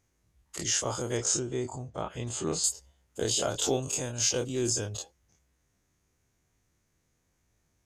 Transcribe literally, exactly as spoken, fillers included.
Die schwache Wechselwirkung beeinflusst, welche Atomkerne stabil sind.